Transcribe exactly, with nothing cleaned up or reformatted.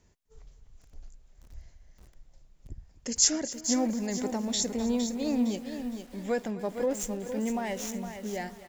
Ты черт ебаный, потому что ты не в вине в этом вопросе, не понимаешь нихуя.